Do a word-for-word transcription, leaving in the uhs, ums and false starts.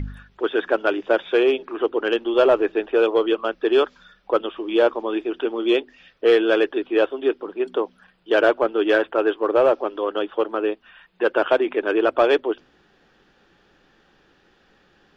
pues escandalizarse e incluso poner en duda la decencia del gobierno anterior, cuando subía, como dice usted muy bien, eh, la electricidad un diez por ciento. Y ahora, cuando ya está desbordada, cuando no hay forma de, de atajar y que nadie la pague, pues